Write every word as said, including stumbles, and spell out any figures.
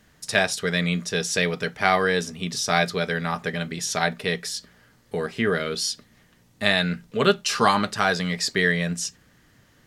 test where they need to say what their power is, and he decides whether or not they're going to be sidekicks or heroes. And what a traumatizing experience.